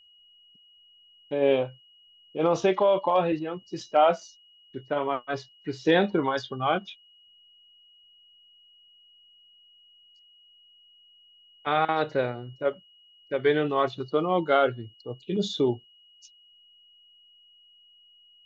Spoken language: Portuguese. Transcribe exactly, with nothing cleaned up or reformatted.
É, eu não sei qual, qual a região que tu estás. Tu está mais para o centro, mais para o norte? Ah, tá, tá, tá bem no norte. Eu tô no Algarve. Tô aqui no sul.